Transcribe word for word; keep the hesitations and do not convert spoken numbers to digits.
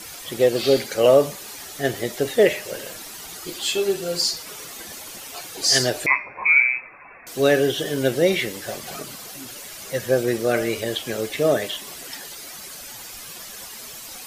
to get a good club and hit the fish with it. It surely does. And if, where does innovation come from if everybody has no choice?